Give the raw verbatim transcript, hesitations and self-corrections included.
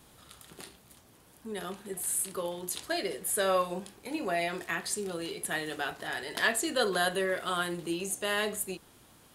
you know, it's gold plated. So anyway, I'm actually really excited about that. And actually the leather on these bags, the